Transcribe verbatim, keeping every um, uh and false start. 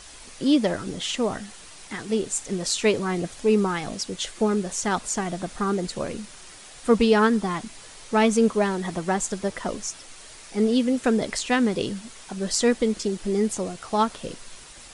either on the shore, at least in the straight line of three miles which formed the south side of the promontory, for beyond that, rising ground had the rest of the coast, and even from the extremity of the Serpentine Peninsula Claw Cape,